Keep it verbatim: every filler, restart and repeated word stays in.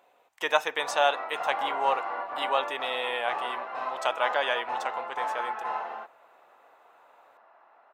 ¿Qué te hace pensar esta keyword igual tiene aquí mucha traca y hay mucha competencia dentro?